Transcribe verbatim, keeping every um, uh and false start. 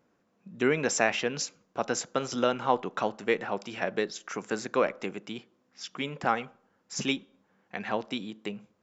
During the sessions participants learn how to cultivate healthy habits through physical activity screen time sleep and healthy eating